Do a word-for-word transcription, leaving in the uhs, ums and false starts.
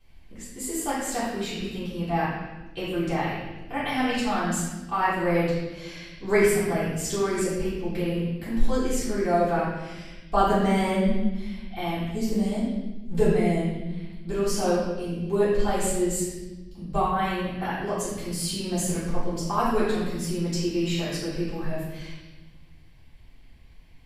Because this is like stuff we should be thinking about every day. I don't know how many times I've read recently stories of people getting completely screwed over by the man, and who's the man? The man. But also in workplaces, buying uh, lots of consumer sort of problems. I've worked on consumer T V shows where people have